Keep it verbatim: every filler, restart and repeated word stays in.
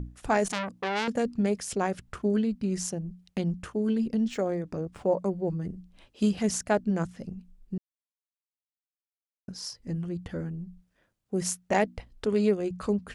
finding all that makes life truly decent and truly enjoyable for a woman, he has got nothing in return. With that dreary conclusion,